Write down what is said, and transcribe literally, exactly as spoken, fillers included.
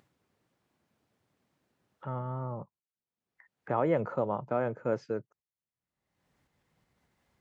啊，表演课吗？表演课是